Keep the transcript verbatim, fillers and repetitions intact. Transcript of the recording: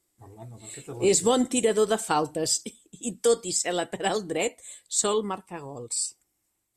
És bon tirador de faltes i, tot i ser lateral dret, sol marcar gols.